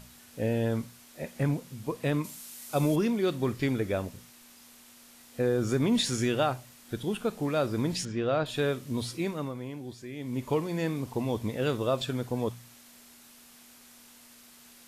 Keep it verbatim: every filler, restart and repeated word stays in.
הם, הם אמורים להיות בולטים לגמרי. זה מין שזירה, פטרושקה כולה זה מין שזירה של נושאים עממיים רוסיים מכל מיני מקומות, מערב רב של מקומות.